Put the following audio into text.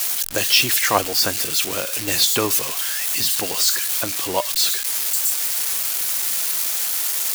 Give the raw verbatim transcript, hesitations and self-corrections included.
Their chief tribal centres were Nestovo, Izvolsk and Polotsk.